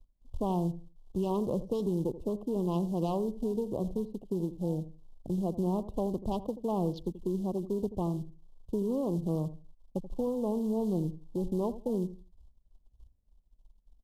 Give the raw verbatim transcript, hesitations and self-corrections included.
five. Beyond asserting that Turkey and I had always hated and persecuted her, and had now told a pack of lies which we had agreed upon, to ruin her, a poor lone woman with no face